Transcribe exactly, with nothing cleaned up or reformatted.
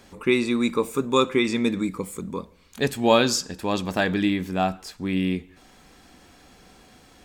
Crazy week of football, crazy midweek of football. It was, it was, but I believe that we